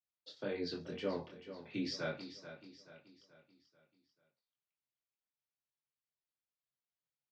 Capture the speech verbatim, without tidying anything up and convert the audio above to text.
phase of the job, he said.